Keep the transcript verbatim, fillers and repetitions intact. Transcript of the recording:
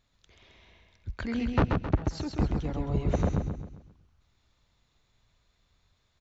клип про супергероев.